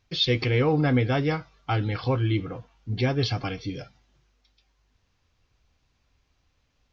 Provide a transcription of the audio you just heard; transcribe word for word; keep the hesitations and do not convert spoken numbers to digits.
Se creó una medalla al mejor libro, ya desaparecida.